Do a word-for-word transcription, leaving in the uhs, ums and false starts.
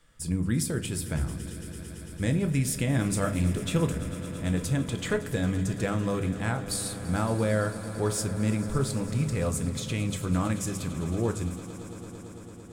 New research has found many of these scams are aimed at children and attempt to trick them into downloading apps, malware, or submitting personal details in exchange for non-existent rewards and